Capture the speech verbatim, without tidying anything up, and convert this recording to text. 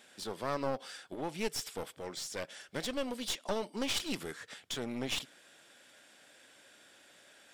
Łowiectwo w Polsce. Będziemy mówić o myśliwych. Czy myśl